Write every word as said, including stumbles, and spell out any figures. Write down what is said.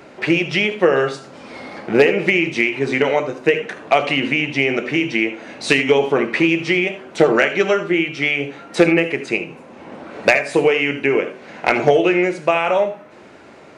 P G first, then V G, because you don't want the thick, ucky V G in the P G. So you go from P G to regular V G to nicotine. That's the way you do it. I'm holding this bottle.